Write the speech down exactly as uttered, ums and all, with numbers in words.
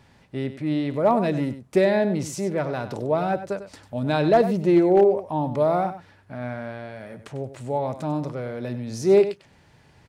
Et puis voilà, on a les thèmes ici vers la droite. On a la vidéo en bas euh, pour pouvoir entendre euh, la musique.